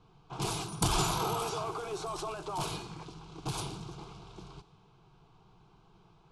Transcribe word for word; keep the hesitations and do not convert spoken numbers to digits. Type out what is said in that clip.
Drone de reconnaissance en attente.